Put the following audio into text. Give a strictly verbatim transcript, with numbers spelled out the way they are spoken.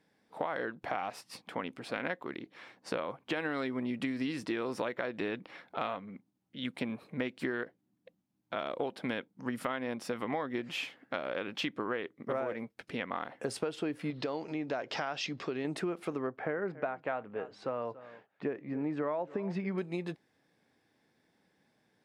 acquired past twenty percent equity. So generally, when you do these deals like I did, um, you can make your uh, ultimate refinance of a mortgage uh, at a cheaper rate, avoiding right. P M I. Especially if you don't need that cash you put into it for the repairs back out of it. So, so and these are all things that you would need to